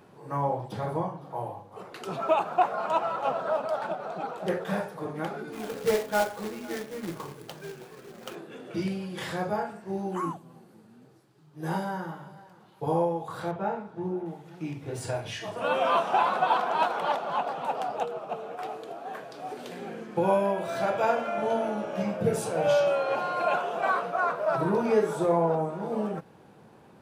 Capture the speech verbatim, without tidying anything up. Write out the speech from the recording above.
No, Chavon, oh. دقت کن دقت کنی نمی کنی بی خبر بود نه با خبر بود این پسر شد با خبر بود این پسر شد روی زانو